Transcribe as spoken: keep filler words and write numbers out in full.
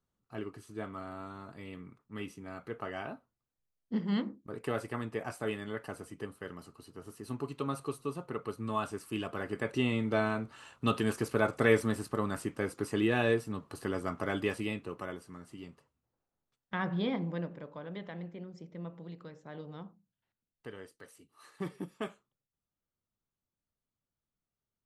algo que se llama em, medicina prepagada, Ujú. ¿vale? Que básicamente hasta viene en la casa si te enfermas o cositas así. Es un poquito más costosa, pero pues no haces fila para que te atiendan, no tienes que esperar tres meses para una cita de especialidades, sino pues te las dan para el día siguiente o para la semana siguiente. Ah, bien, bueno, pero Colombia también tiene un sistema público de salud, ¿no? Pero es pésimo.